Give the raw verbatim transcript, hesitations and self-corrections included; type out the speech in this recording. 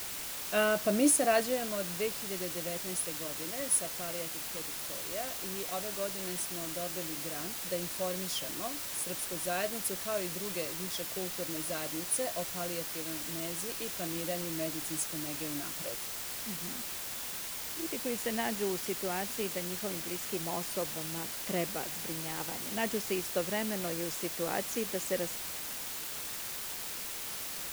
A, pa mi sarađujemo od dve hiljade devetnaeste. godine sa Palliative Care Victoria i ove godine smo dobili grant da informišemo srpsku zajednicu kao i druge više kulturne zajednice o palijativnoj nezi i planiranju medicinske nege unapred. Mm-hmm. Ljudi koji se nađu u situaciji da njihovim bliskim osobama treba zbrinjavanje, nađu se istovremeno i u situaciji da se ras...